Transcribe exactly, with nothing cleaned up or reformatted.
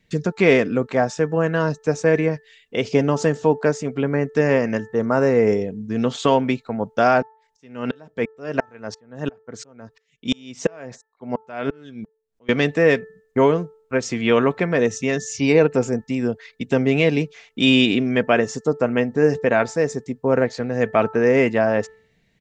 Siento que lo que hace buena esta serie es que no se enfoca simplemente en el tema de, de unos zombies como tal, sino en el aspecto de las relaciones de las personas. Y, sabes, como tal, obviamente yo recibió lo que merecía en cierto sentido, y también Ellie, y, y me parece totalmente de esperarse ese tipo de reacciones de parte de ella.